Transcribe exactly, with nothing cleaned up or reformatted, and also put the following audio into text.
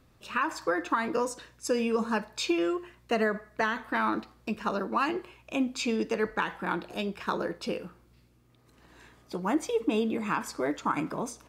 half square triangles, so you will have two that are background in color one and two that are background in color two. So once you've made your half square triangles,